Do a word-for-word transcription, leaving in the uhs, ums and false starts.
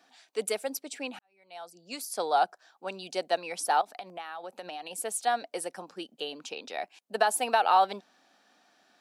The difference between how your nails used to look when you did them yourself and now with the Mani system is a complete game changer. The best thing about Olive and